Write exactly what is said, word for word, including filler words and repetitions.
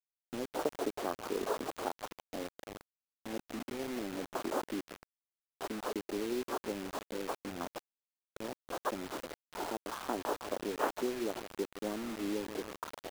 make safety calculations practically, and at the end of the dispute, since the day's range is not, let's think have a height that will still left with one real difference.